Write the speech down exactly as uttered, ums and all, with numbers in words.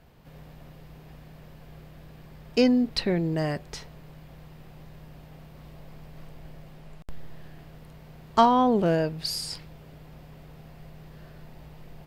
internet, olives,